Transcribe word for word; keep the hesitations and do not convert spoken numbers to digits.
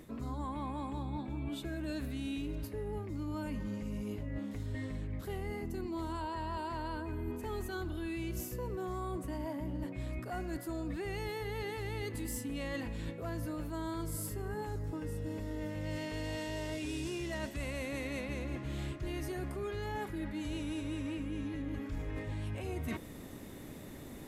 Non, je le vis tournoyer près de moi, dans un bruissement d'ailes, comme tombé du ciel, l'oiseau vint se poser. Il avait les yeux couleur rubis et des